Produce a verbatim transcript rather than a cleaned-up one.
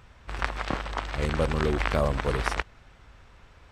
A Inver no lo buscaban por eso.